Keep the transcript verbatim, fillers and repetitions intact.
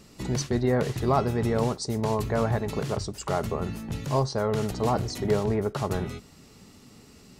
in this video. If you like the video and want to see more, go ahead and click that subscribe button. Also, remember to like this video and leave a comment.